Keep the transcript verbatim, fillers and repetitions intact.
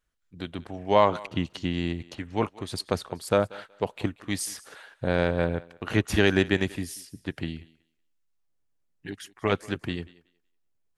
de, de pouvoir qui, qui, qui veulent que ça se passe comme ça pour qu'ils puissent euh, retirer les bénéfices des pays, ils exploitent les pays.